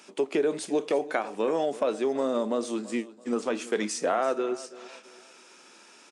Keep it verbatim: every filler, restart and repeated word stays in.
Tô querendo desbloquear o carvão, fazer uma, umas usinas mais diferenciadas.